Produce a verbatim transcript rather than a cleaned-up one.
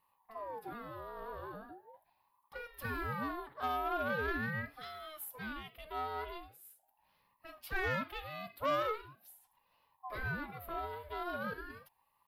Oh, he's making eyes and checking it twice. Gonna find out